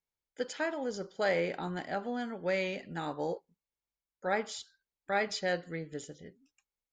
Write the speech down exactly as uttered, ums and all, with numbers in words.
The title is a play on the Evelyn Waugh novel "Brideshead Revisited".